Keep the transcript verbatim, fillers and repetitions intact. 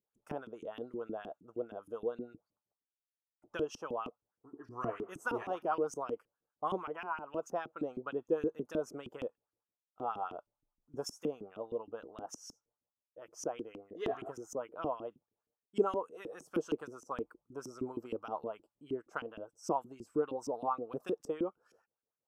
kind of the end when that when that villain does show up. Right. It's not yeah. like I was like, oh my god, what's happening? But it does it does make it uh, the sting a little bit less exciting. Yeah. Because it's like, oh, I, you know, especially because it's like this is a movie about like you're trying to solve these riddles along with it too.